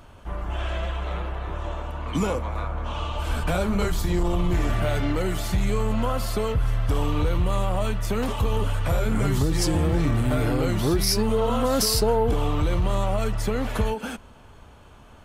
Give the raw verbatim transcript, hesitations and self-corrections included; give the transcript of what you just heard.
Look, have mercy on me, have mercy on my soul. Don't let my heart turn cold. Have mercy on me, have mercy on my soul. Don't let my heart turn cold.